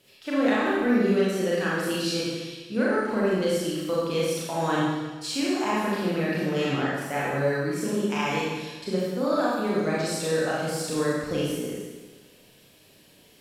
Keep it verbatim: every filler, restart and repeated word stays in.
Kimberly, I want to bring you into the conversation. Your reporting this week focused on two African American landmarks that were recently added to the Philadelphia Register of Historic Places.